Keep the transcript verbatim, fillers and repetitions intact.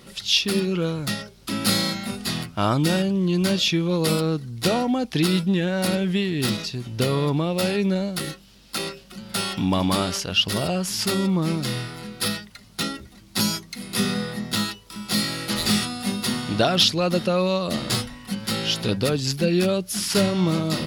вчера. Она не ночевала дома три дня, ведь дома война. Мама сошла с ума. Дошла до того, что дочь сдает сама